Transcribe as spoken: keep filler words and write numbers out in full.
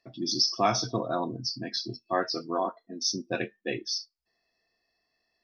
uses classical elements mixed with parts of rock and synthetic bass.